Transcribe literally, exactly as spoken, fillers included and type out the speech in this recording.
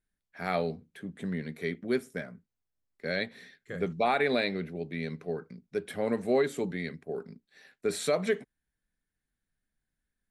how to communicate with them. Okay? Okay. The body language will be important. The tone of voice will be important. The subject